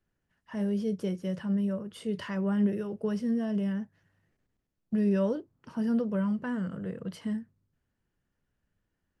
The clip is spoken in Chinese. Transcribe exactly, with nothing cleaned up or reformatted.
还有一些姐姐她们有去台湾旅游过，现在连旅游好像都不让办了，旅游签。